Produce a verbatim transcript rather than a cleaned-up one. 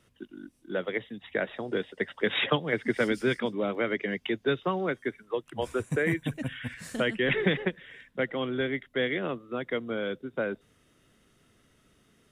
la vraie signification de cette expression. Est-ce que ça veut dire qu'on doit arriver avec un kit de son? Est-ce que c'est nous autres qui montent le stage? fait, que, fait qu'on l'a récupéré en disant comme, euh, tu sais, ça...